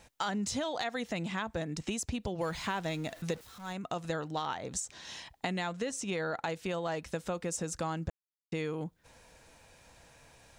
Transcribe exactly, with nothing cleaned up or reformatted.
until everything happened, these people were having the time of their lives. And now this year, I feel like the focus has gone back to